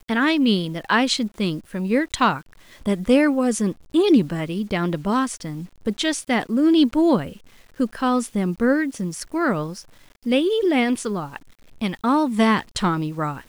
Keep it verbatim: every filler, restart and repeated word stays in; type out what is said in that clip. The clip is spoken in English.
And I mean that I should think from your talk that there wasn't anybody down to Boston but just that loony boy who calls them birds and squirrels Lady Lancelot and all that Tommy rot.